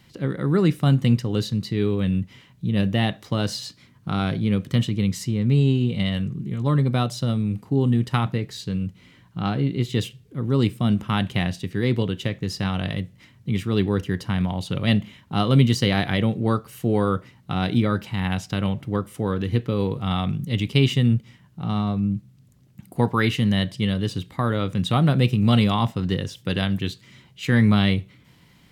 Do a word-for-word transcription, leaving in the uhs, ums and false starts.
a, a really fun thing to listen to. And, you know, that plus, uh, you know, potentially getting C M E and, you know, learning about some cool new topics. And uh, it, it's just a really fun podcast. If you're able to check this out, I I think it's really worth your time also. And uh, let me just say, I, I don't work for uh, ERCast. I don't work for the Hippo um, Education um, Corporation that, you know, this is part of. And so I'm not making money off of this, but I'm just sharing my